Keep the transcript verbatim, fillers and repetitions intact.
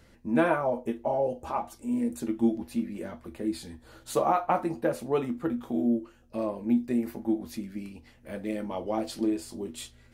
Now it all pops into the Google T V application. So I, I think that's really pretty cool, um, neat thing for Google T V. And then my watch list, which